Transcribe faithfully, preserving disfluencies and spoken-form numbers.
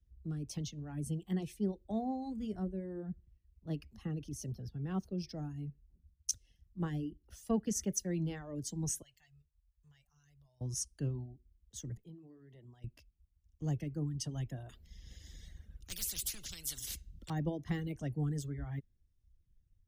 my tension rising, and I feel all the other like panicky symptoms. My mouth goes dry. My focus gets very narrow. It's almost like I'm, my eyeballs go sort of inward, and like, like I go into like a, I guess there's two kinds of eyeball panic. Like one is where your eye